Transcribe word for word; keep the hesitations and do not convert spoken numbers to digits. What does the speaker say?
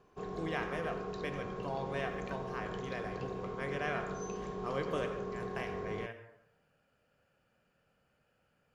กูอยากได้แบบเป็นเหมือนกองเลยอ่ะเป็นกองถ่ายมีหลายๆมุมมันไม่ก็ได้แบบเอาไว้เปิดงานแต่งอะไรเงี้ย